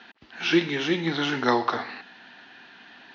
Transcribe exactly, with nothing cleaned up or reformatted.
жиги жиги зажигалка